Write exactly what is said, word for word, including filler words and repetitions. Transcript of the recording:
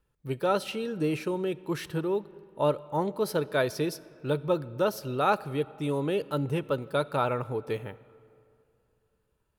विकासशील देशों में कुष्ठ रोग और ऑङ्कोसर्काइसिस लगभग दस लाख व्यक्तियों में अंधेपन का कारण होते हैं।